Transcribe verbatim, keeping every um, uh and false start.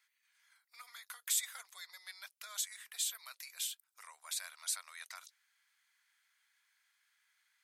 No me kaksihan voimme mennä taas yhdessä, Matias, rouva Särmä sanoi ja tarttui.